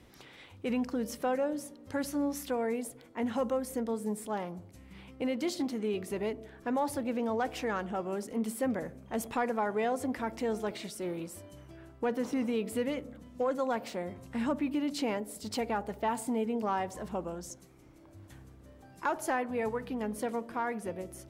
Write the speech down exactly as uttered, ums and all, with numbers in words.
It includes photos, personal stories, and hobo symbols and slang. In addition to the exhibit, I'm also giving a lecture on hobos in December as part of our Rails and Cocktails lecture series. Whether through the exhibit or the lecture, I hope you get a chance to check out the fascinating lives of hobos. Outside, we are working on several car exhibits,